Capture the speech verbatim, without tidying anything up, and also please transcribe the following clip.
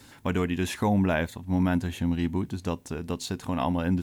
waardoor die dus schoon blijft op het moment dat je hem reboot. Dus dat, uh, dat zit gewoon allemaal in de